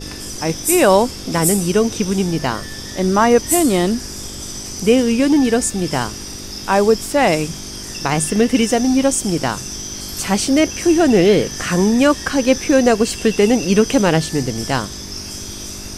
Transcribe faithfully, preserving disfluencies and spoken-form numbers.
I feel 나는 이런 기분입니다. In my opinion, 내 의견은 이렇습니다. I would say 말씀을 드리자면 이렇습니다. 자신의 표현을 강력하게 표현하고 싶을 때는 이렇게 말하시면 됩니다.